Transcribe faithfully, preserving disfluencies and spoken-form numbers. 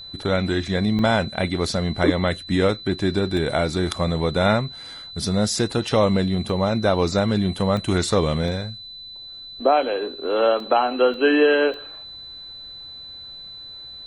توندهش، یعنی من اگه واسم این پیامک بیاد به تعداد اعضای خانوادم مثلا سه تا چهار میلیون تومن دوازده میلیون تومن تو حسابمه؟ بله، به اندازه